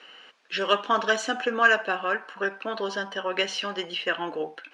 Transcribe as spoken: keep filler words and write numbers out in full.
Je reprendrai simplement la parole pour répondre aux interrogations des différents groupes.